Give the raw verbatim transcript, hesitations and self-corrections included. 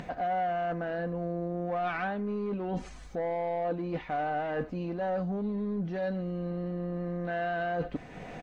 آمنوا وعملوا الصالحات لهم جنات